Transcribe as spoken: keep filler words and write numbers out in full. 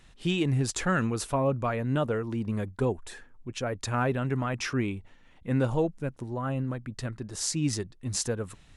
He in his turn was followed by another leading a goat, which I tied under my tree, in the hope that the lion might be tempted to seize it instead of